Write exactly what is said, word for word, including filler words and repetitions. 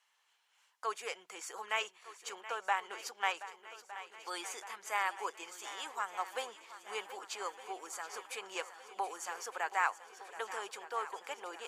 Câu chuyện thời sự hôm nay, chúng tôi bàn nội dung này với sự tham gia của tiến sĩ Hoàng Ngọc Vinh, nguyên vụ trưởng vụ giáo dục chuyên nghiệp, Bộ Giáo dục và Đào tạo. Đồng thời chúng tôi cũng kết nối điện